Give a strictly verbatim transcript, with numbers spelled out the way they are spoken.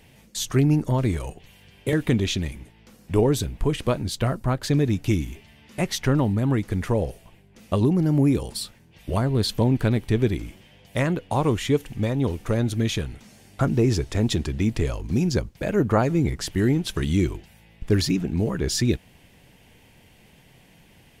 streaming audio, air conditioning, doors and push-button start proximity key, external memory control, aluminum wheels, wireless phone connectivity, and auto-shift manual transmission. Hyundai's attention to detail means a better driving experience for you. There's even more to see.